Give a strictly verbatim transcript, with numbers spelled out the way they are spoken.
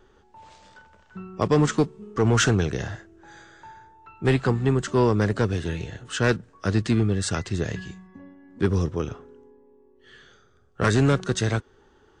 पापा, मुझको प्रमोशन मिल गया है। मेरी कंपनी मुझको अमेरिका भेज रही है। शायद अदिति भी मेरे साथ ही जाएगी। विभोर बोला। राजेंद्र नाथ का चेहरा